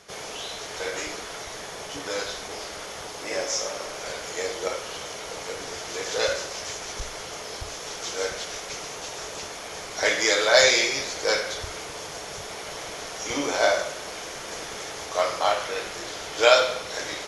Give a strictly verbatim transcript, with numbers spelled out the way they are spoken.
That evening, two basketball. Yes. Uh, and he ended up like that. That I realized that you have converted this drug